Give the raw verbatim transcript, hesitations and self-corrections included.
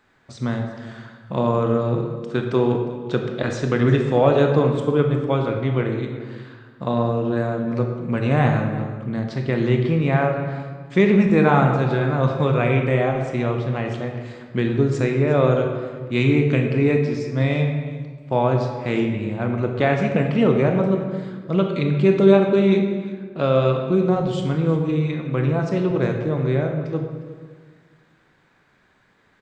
इसमें। और फिर तो जब ऐसे बड़ी बड़ी फौज है तो उसको भी अपनी फौज रखनी पड़ेगी। और यार मतलब बढ़िया है यार, मतलब तूने अच्छा किया, लेकिन यार फिर भी तेरा आंसर जो है ना वो राइट है यार, सी ऑप्शन आइसलैंड बिल्कुल सही है। और यही एक कंट्री है जिसमें फौज है ही नहीं यार, मतलब क्या ऐसी कंट्री हो गया यार, मतलब मतलब इनके तो यार कोई अ, कोई ना दुश्मनी होगी, बढ़िया से लोग रहते होंगे यार मतलब।